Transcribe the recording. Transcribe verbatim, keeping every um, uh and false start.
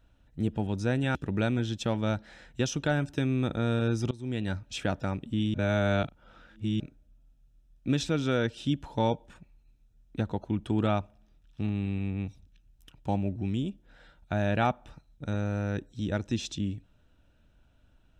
niepowodzenia, problemy życiowe. Ja szukałem w tym zrozumienia świata i, i myślę, że hip-hop jako kultura mm, pomógł mi. Rap i artyści